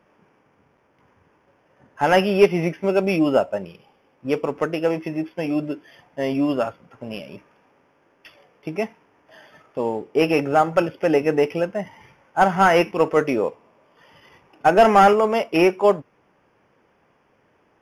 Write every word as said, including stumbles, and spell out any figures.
हालांकि ये फिजिक्स में कभी यूज आता नहीं है, ये प्रॉपर्टी कभी फिजिक्स में यूज यूज आज तक नहीं आई। ठीक है, तो एक एग्जांपल इस पे लेके देख लेते हैं। और हाँ, एक प्रॉपर्टी और, अगर मान लो मैं एक और